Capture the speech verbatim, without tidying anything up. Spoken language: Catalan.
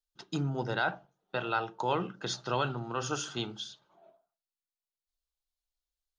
immoderat per l'alcohol que es troba en nombrosos films.